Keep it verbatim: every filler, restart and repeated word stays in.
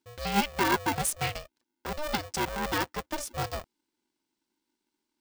ಬ್ಲೇಡ್ನ ಬಳಸ್ಬೇಡಿ, ಅದು ನನ್ನ ಚರ್ಮನ ಕತ್ತರಿಸ್ಬೋದು.